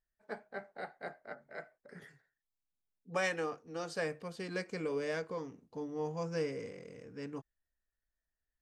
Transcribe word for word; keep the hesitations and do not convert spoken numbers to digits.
Bueno, no sé, es posible que lo vea con, con ojos de, de